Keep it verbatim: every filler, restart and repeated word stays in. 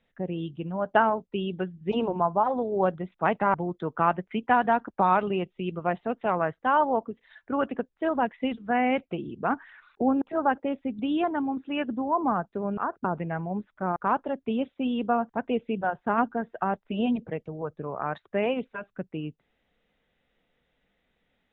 neatkarīgi no tautības, dzimuma, valodas, vai tā būtu kāda citādāka pārliecība vai sociālais stāvoklis, proti, ka cilvēks ir vērtība. Un cilvēktiesība diena mums liek domāt un atgādina mums, ka katra tiesība patiesībā sākas ar cieņu pret otru, ar spēju saskatīt